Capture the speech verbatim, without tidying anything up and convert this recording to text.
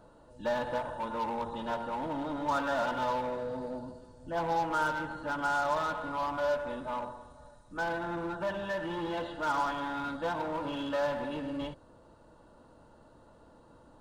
لا تأخذه سنة ولا نوم له ما في السماوات وما في الأرض من ذا الذي يشفع عنده إلا بإذنه